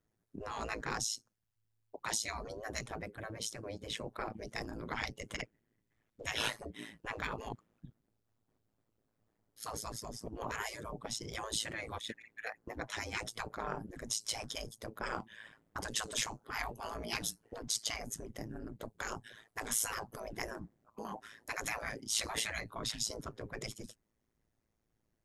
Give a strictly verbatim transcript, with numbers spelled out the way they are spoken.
の、なんかし、お菓子をみんなで食べ比べしてもいいでしょうかみたいなのが入ってて。で、なんかもう、そうそうそうそう、もうあらゆるお菓子よん種類、ご種類ぐらい。なんかたい焼きとか、なんかちっちゃいケーキとか、あとちょっとしょっぱいお好み焼きのちっちゃいやつみたいなのとか、なんかスナックみたいなのも、なんか全部よん、ご種類こう写真撮って送ってきて